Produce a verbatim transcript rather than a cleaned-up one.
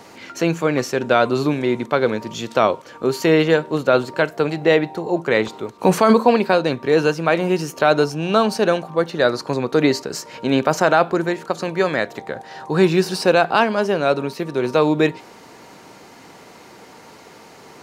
sem fornecer dados do meio de pagamento digital, ou seja, os dados de cartão de débito ou crédito. Conforme o comunicado da empresa, as imagens registradas não serão compartilhadas com os motoristas e nem passará por verificação biométrica. O registro será armazenado nos servidores da Uber